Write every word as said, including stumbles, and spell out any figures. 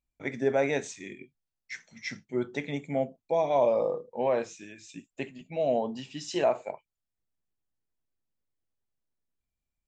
Avec des baguettes, c'est, tu, tu peux techniquement pas. Euh, ouais, c'est, c'est techniquement difficile à faire.